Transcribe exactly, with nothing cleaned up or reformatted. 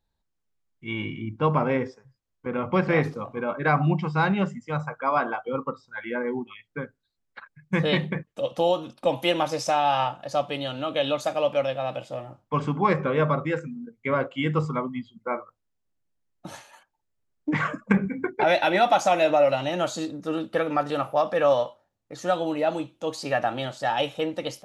y, y top a veces. Pero después de eso, pero eran muchos años y encima sacaba la peor personalidad de uno, ¿viste? Sí, tú, tú confirmas esa, esa opinión, ¿no? Que el LoL saca lo peor de cada persona. Por supuesto, había partidas en donde quedaba quieto solamente insultando. A ver, a mí me ha pasado en el Valorant, ¿eh? No sé, tú creo que más de una jugada, pero es una comunidad muy tóxica también. O sea, hay gente que está